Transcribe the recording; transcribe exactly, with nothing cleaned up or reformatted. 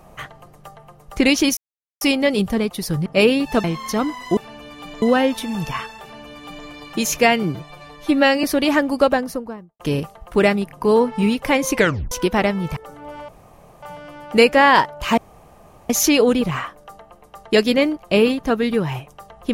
들으실 수 있는 인터넷 주소는 에이 더블유 알 점 오알지입니다. 이 시간 희망의 소리 한국어 방송과 함께 보람있고 유익한 시간 되시기 바랍니다. 내가 다시 오리라. 여기는 에이 더블유 알